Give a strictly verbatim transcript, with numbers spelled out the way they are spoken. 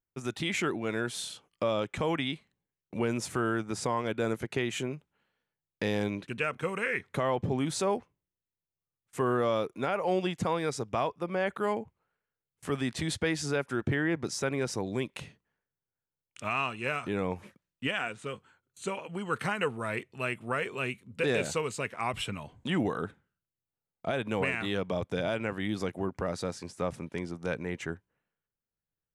the T-shirt winners. Uh, Cody wins for the song Identification, and good job, Cody. Carl Peluso for uh, not only telling us about the macro for the two spaces after a period, but sending us a link. Oh yeah, you know, yeah. So so we were kind of right, like right, like th- yeah. So it's like optional. You were. I had no Man. idea about that. I never used like word processing stuff and things of that nature.